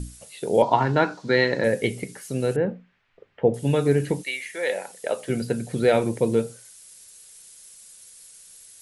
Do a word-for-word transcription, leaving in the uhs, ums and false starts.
İşte o ahlak ve, eee, etik kısımları topluma göre çok değişiyor ya. Ya, atıyorum mesela bir Kuzey Avrupalı